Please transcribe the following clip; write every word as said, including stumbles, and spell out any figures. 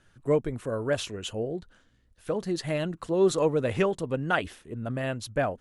groping for a wrestler's hold, felt his hand close over the hilt of a knife in the man's belt.